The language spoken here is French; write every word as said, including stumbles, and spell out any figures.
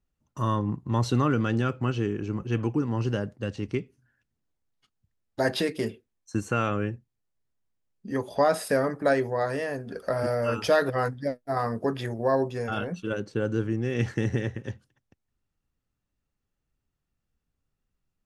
En mentionnant le manioc, moi, j'ai je- j'ai beaucoup mangé d'a- d'attiéké. La tchéké. C'est ça, oui. Je crois que c'est un plat ivoirien. Euh, tu as grandi en Côte d'Ivoire ou bien, Ah, hein? tu l'as, tu l'as deviné.